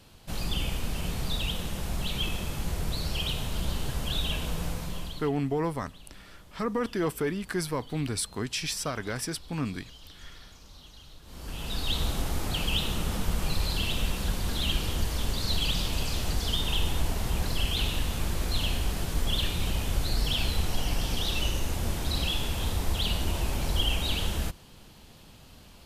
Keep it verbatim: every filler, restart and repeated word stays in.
Pe un bolovan. Herbert îi oferi câțiva pumni de scoici și sargase spunându-i: